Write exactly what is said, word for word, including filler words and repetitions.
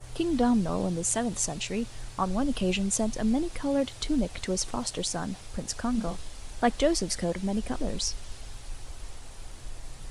King Domno in the seventh century on one occasion sent a many-colored tunic to his foster son, Prince Congo, like Joseph's coat of many colors.